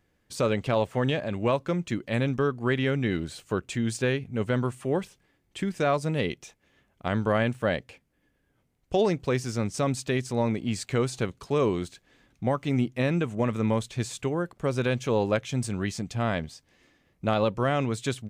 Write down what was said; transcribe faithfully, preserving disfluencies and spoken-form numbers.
Southern California, and welcome to Annenberg Radio News for Tuesday, November fourth, two thousand eight. I'm Brian Frank. Polling places on some states along the East Coast have closed, marking the end of one of the most historic presidential elections in recent times. Nyla Brown was just